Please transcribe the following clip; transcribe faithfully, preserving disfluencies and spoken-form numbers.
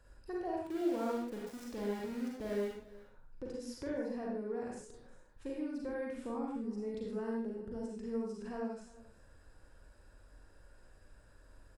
And after a while he went to stand in his bed, but his spirit had no rest, for he was buried far from his native land on the pleasant hills of Hellas.